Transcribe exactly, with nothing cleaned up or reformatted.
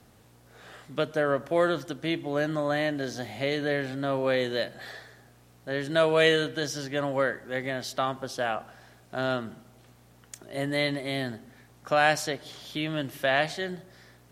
But the report of the people in the land is, hey, there's no way that there's no way that this is going to work. They're going to stomp us out. Um, and then in classic human fashion,